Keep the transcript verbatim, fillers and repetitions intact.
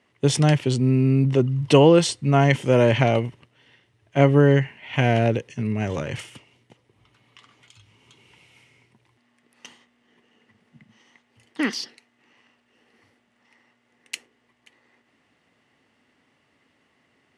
This knife is the dullest knife that I have ever had in my life. Yes.